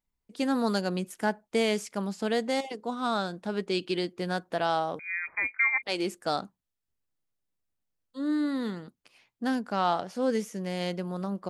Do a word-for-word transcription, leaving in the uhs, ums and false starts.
好きなものが見つかって、しかもそれでご飯食べていけるってなったら、ないですか？うん。なんか、そうですね。でもなんか、